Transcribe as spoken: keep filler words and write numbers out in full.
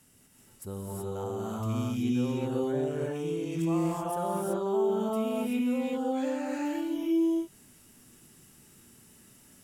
So la ti do re mi fa so la ti do re mi.